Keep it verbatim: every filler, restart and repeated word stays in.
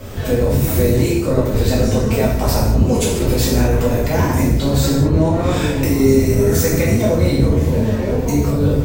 Pero feliz con los profesionales porque han pasado muchos profesionales por acá, entonces uno eh, se encariña con ellos. Y con